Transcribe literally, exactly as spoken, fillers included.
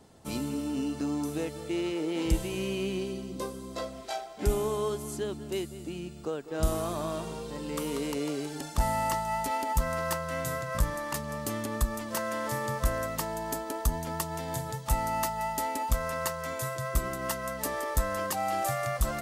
බින්දු වැටේවි රෝස පෙති කොඩාලේ